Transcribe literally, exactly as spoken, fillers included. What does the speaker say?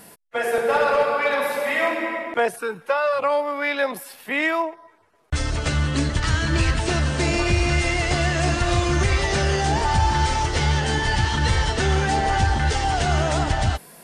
Песента на Робин Уилямс Фил. Песента на Робин Уилямс Фил.